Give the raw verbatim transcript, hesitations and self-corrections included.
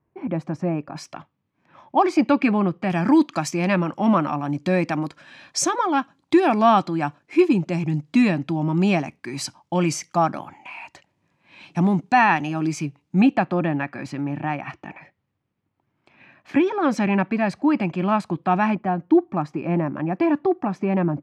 yhdestä seikasta. Olisin toki voinut tehdä rutkasti enemmän oman alani töitä, mutta samalla työn laatu ja hyvin tehdyn työn tuoma mielekkyys olisi kadonneet. Ja mun pääni olisi mitä todennäköisemmin räjähtänyt. Freelancerina pitäisi kuitenkin laskuttaa vähintään tuplasti enemmän ja tehdä tuplasti enemmän